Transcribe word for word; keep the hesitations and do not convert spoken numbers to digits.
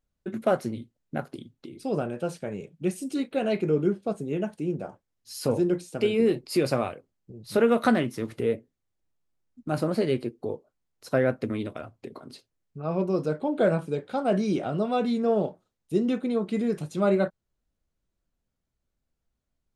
ループパーツになくていいっていう。そうだね、確かに。レッスン中いっかいないけど、ループパーツに入れなくていいんだ。そう。全力値っていう強さがある。うん、それがかなり強くて、まあそのせいで結構使い勝手もいいのかなっていう感じ。なるほど。じゃあ今回のアップでかなりアノマリーの全力における立ち回りが